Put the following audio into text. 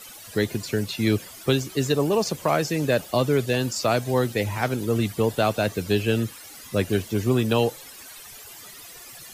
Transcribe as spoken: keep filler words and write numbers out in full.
great concern to you. But is, is it a little surprising that other than Cyborg, they haven't really built out that division? Like there's there's really no